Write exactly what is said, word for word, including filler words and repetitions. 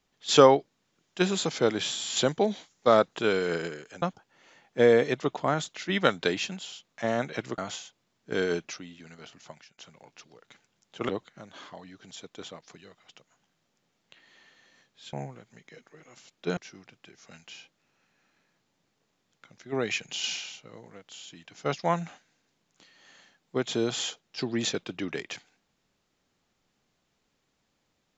So this is a fairly simple but uh, uh, it requires three validations and it requires uh, three universal functions in order to work. So let's look at how you can set this up for your customer. So let me get rid of the two the different configurations. So let's see the first one, which is to reset the due date.